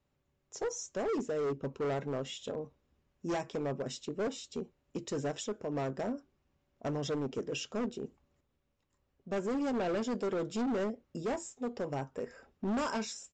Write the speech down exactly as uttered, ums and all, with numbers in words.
Co stoi za jej popularnością? Jakie ma właściwości? I czy zawsze pomaga? A może niekiedy szkodzi? Bazylia należy do rodziny jasnotowatych. Ma aż